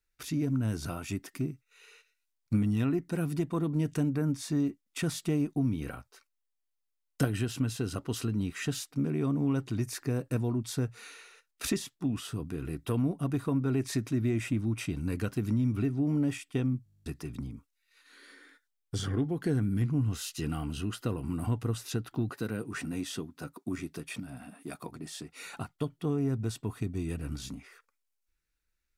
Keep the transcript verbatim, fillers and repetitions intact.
Příjemné zážitky měly pravděpodobně tendenci častěji umírat. Takže jsme se za posledních šest milionů let lidské evoluce přizpůsobili tomu, abychom byli citlivější vůči negativním vlivům než těm pozitivním. Z hluboké minulosti nám zůstalo mnoho prostředků, které už nejsou tak užitečné jako kdysi. A toto je bez pochyby jeden z nich.